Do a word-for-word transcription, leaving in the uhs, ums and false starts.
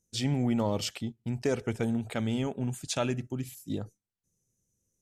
Jim Wynorski interpreta in un cameo un ufficiale di polizia.